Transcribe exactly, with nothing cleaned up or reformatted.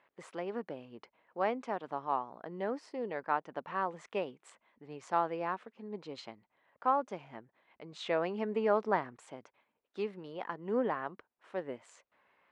The slave obeyed, went out of the hall, and no sooner got to the palace gates than he saw the African magician, called to him, and showing him the old lamp, said, "Give me a new lamp for this."